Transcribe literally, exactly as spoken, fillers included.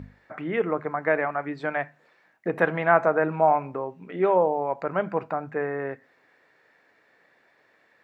capirlo, che magari ha una visione determinata del mondo. Io, per me è importante